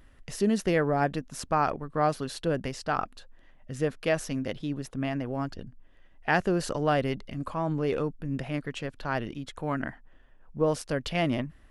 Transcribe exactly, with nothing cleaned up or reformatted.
As soon as they arrived at the spot where Groslow stood, they stopped, as if guessing that he was the man they wanted. Athos alighted and calmly opened the handkerchief tied at each corner, whilst D'Artagnan,